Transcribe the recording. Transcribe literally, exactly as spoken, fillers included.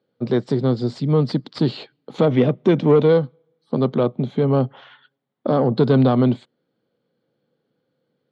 und letztlich neunzehnhundertsiebenundsiebzig verwertet wurde von der Plattenfirma äh, unter dem Namen